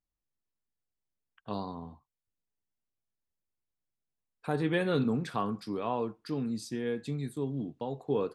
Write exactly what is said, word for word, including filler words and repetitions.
哦，它这边的农场主要种一些经济作物，包括